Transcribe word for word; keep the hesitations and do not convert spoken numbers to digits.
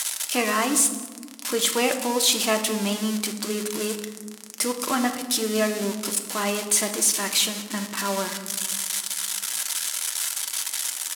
Her eyes, which were all she had remaining to plead with, took on a peculiar look of quiet satisfaction and power.